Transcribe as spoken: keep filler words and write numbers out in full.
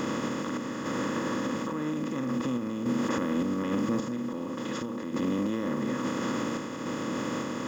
Craig and Kenny Train Maintenance Depot is located in the area.